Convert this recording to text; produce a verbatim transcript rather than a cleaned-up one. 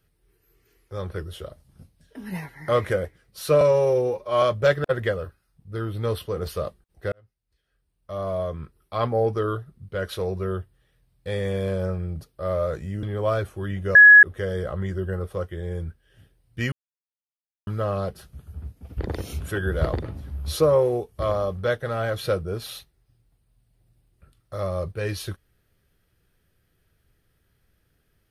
And I'll take the shot. Whatever. Okay. So, uh, Beck and I together. There's no splitting us up. Okay. Um, I'm older. Beck's older. And, uh, you in your life, where you go, okay, I'm either going to fucking be with you or not. Figure it out. So, uh, Beck and I have said this. Uh, basically,